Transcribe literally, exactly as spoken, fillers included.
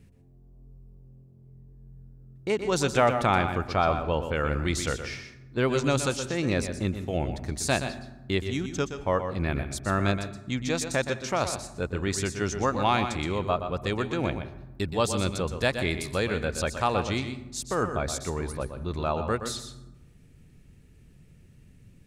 It was a dark time for child welfare and research. There was no such thing as informed consent. If you took part in an experiment, you just had to trust that the researchers weren't lying to you about what they were doing. It wasn't until decades later that psychology, spurred by stories like Little Albert's,